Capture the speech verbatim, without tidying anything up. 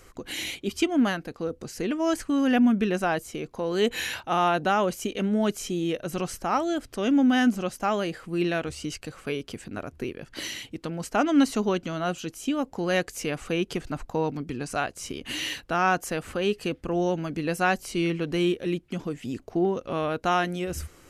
І в ті моменти, коли посилювалась хвиля мобілізації, коли а, да, ось ці емоції зростали, в той момент зростала і хвиля російських фейків і наративів. І тому станом на сьогодні у нас вже ціла колекція фейків навколо мобілізації. Та, це фейки про мобілізацію людей літнього віку, та ні